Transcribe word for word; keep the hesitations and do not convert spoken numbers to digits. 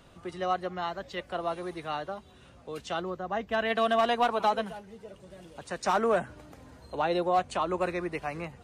पिछले बार जब मैं आया था चेक करवा के भी दिखाया था और चालू होता है। भाई क्या रेट होने वाला एक बार बता देना। अच्छा चालू है तो भाई देखो आज चालू करके भी दिखाएंगे।